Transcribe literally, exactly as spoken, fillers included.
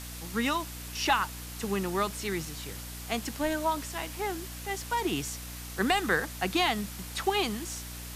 real shot to win the World Series this year and to play alongside him as buddies. Remember, again, the Twins